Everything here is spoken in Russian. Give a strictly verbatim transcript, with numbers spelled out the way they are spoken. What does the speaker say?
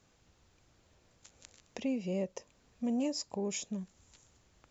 привет мне скучно